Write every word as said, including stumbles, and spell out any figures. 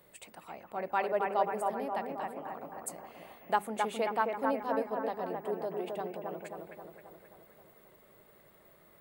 অনুষ্ঠিত হয়। পরে পারিবারিক কবরস্থানে তাকে দাফন করা হয়েছে। দাফন শেষে তাৎক্ষণিকভাবে হত্যাকারী দ্রুত দৃষ্টান্তমূলক